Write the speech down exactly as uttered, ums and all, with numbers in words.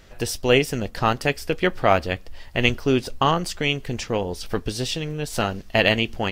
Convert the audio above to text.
displays in the context of your project, and includes on-screen controls for positioning the sun at any point